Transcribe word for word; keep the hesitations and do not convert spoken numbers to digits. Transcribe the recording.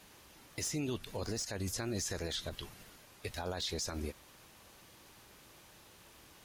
Ezin dut ordezkaritzan ezer eskatu, eta halaxe esan diet.